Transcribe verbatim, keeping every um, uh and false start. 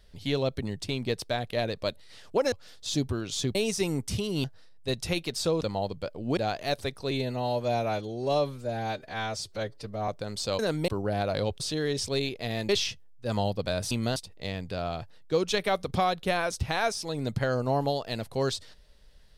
heal up and your team gets back at it. But what a super, super amazing team that take it so them all the best with, uh, ethically and all that. I love that aspect about them. So super rad. I hope seriously and wish them all the best. You must and uh, go check out the podcast, Hassling the Paranormal, and of course,